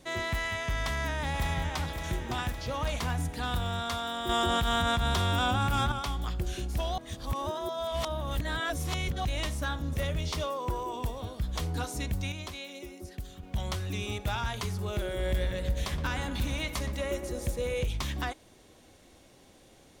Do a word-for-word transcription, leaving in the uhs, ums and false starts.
My joy has come. For oh, now I say this, I'm very sure, cause He did it only by His word. I am here today to say I